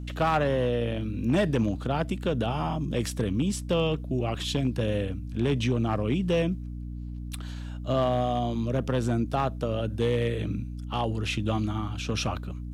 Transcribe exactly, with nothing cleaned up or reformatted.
care nedemocratică, da, extremistă, cu accente legionaroide, reprezentată de Aur și doamna Șoșoacă.